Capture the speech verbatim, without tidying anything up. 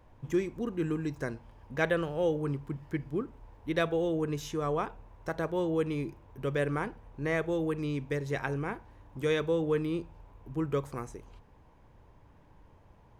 joyi ɓurɗi lollude tan. gadano o woni pitbull, ɗiɗaɓo o woni chihuahua, tataɓo o woni doberman, nayaɓo o woni berger allemand, joyaɓo o woni bulldog français.